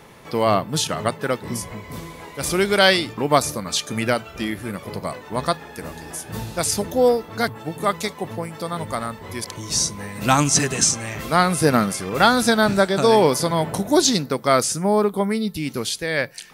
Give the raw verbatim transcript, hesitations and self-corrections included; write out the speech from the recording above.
トはむしろ上がってるわけです。それぐらいロバストな仕組みだっていう風なことが分かってるわけです。だからそこが僕は結構ポイントなのかなっていう。いいっすね。乱世ですね。乱世なんですよ。乱世なんだけど、はい、その個々人とかスモールコミュニティとして